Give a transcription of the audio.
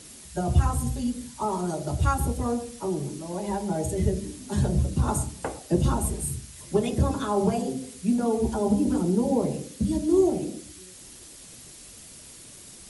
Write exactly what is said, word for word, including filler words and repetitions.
The apostrophe, uh, the apostropher, oh, Lord have mercy, apostles. When they come our way, you know, uh, we are annoyed. We annoyed.